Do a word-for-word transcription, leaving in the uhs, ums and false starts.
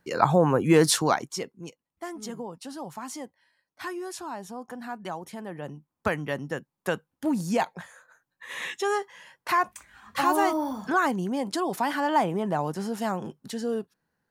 然后我们约出来见面，但结果就是我发现他约出来的时候跟他聊天的人本人的的不一样，就是他他在 LINE 里面、oh. 就是我发现他在 LINE 里面聊的就是非常就是